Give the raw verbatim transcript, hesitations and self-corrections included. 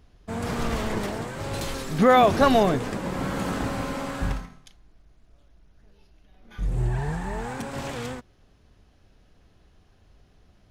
Bro, come on.